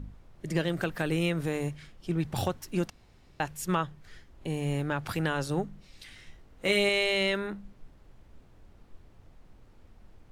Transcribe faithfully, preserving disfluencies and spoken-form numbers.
אתגרים כלכליים, וכאילו היא פחות יותר לעצמה מהבחינה הזו.